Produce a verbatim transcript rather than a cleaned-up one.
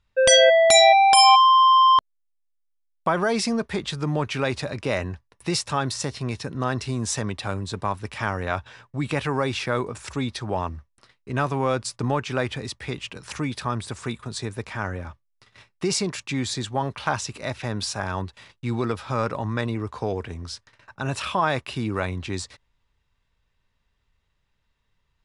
By raising the pitch of the modulator again, this time setting it at nineteen semitones above the carrier, we get a ratio of three to one. In other words, the modulator is pitched at three times the frequency of the carrier. This introduces one classic F M sound you will have heard on many recordings, and at higher key ranges